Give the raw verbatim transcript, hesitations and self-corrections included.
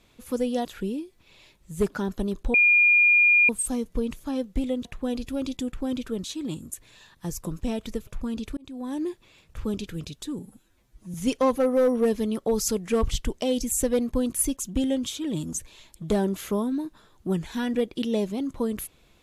For the year three, the company poured of five point five billion twenty twenty-two twenty twenty shillings as compared to the twenty twenty-one twenty twenty-two. The overall revenue also dropped to eighty-seven point six billion shillings, down from one hundred eleven point